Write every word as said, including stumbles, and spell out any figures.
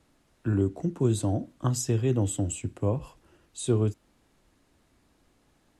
Le composant inséré dans son support se retire